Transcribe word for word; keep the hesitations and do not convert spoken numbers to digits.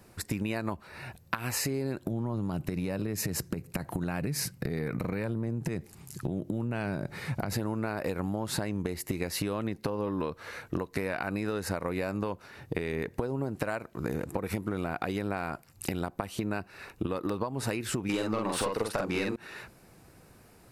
Justiniano, hacen unos materiales espectaculares, eh, realmente una, hacen una hermosa investigación y todo lo, lo que han ido desarrollando. Eh, puede uno entrar, eh, por ejemplo, en la, ahí en la, en la página, lo, los vamos a ir subiendo nosotros también,